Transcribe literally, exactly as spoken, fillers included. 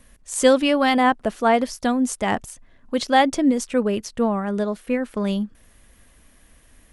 Sylvia went up the flight of stone steps, which led to Mister Waite's door a little fearfully.